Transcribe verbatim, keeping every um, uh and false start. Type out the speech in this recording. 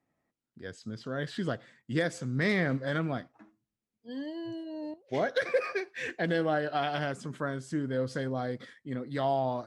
Yes, Miss Rice. She's like, yes, ma'am. And I'm like, mm. what? And then like I had some friends too. They'll say like, you know, y'all